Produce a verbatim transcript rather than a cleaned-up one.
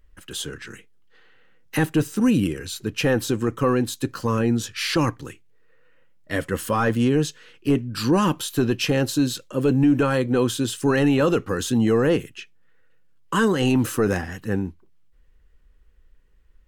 after surgery. After three years, the chance of recurrence declines sharply. After five years, it drops to the chances of a new diagnosis for any other person your age. I'll aim for that, and